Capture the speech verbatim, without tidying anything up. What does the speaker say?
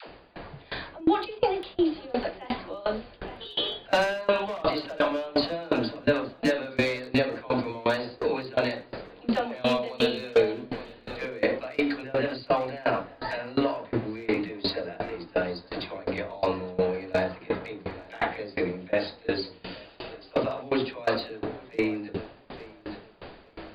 And what do you think the key to your success was? Uh, well, I just done it on my own terms. I've never, never, really, never compromised. Always done it. You've done what you want to do, do it. But equally, I've never sold out. And a lot of people really do sell out these days to try and get on, or you know, to get people, backers, and investors. So I've always tried to be